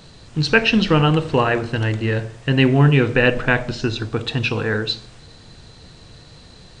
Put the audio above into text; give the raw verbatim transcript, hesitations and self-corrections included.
Inspections run on the fly with an idea, and they warn you of bad practices or potential errors.